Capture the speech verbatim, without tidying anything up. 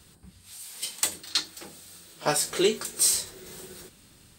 has clicked.